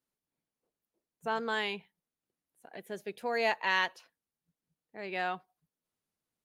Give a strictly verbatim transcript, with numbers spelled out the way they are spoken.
It's on my, it says Victoria at, there you go.